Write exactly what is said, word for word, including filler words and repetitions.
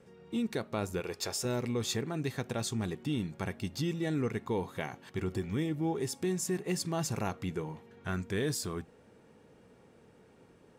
Incapaz de rechazarlo, Sherman deja atrás su maletín para que Gillian lo recoja, pero de nuevo Spencer es más rápido. Ante eso,